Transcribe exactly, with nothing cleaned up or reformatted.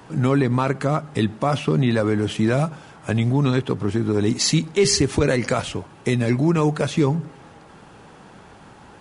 no le marca el paso ni la velocidad a ninguno de estos proyectos de ley. Si ese fuera el caso, en alguna ocasión